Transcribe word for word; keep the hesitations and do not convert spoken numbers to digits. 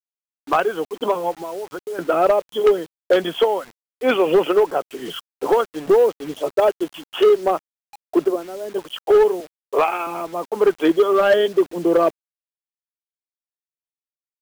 mari zokuti maofesi arapiwe and so on. Izvozvo zvinogadziriswa because ndo zvinhu zvatacho chichema kuti vana vaende kuchikoro vakomberedzi vedu vaende kundorapwa.